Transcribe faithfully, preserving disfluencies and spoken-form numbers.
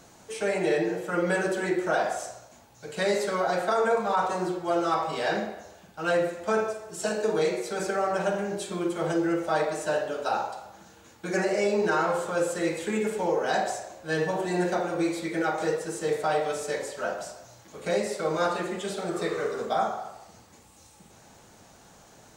Training for a military press. Okay, so I found out Martin's one R P M and I've put set the weight so it's around one hundred two to one hundred five percent of that. We're going to aim now for say three to four reps, then hopefully in a couple of weeks we can up it to say five or six reps. Okay, so Martin, if you just want to take a look at the bar.